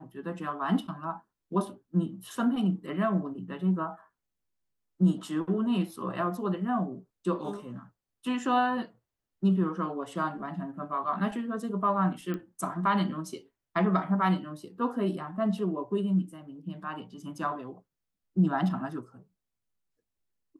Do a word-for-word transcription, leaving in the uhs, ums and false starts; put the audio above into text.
我觉得只要完成了我所你分配你的任务，你的这个你职务内所要做的任务就 OK 了。至于说你比如说我需要你完成一份报告，那至于说这个报告你是早上八点钟写还是晚上八点钟写都可以啊，但是我规定你在明天八点之前交给我，你完成了就可以。